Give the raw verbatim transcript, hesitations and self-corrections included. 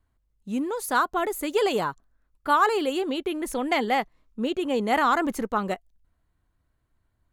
இன்னும் சாப்பாடு செய்யலையா? காலையிலேயே மீட்டிங்னு சொன்னேன்ல, மீட்டிங்க இந்நேரம் ஆரம்பிச்சிருப்பாங்க.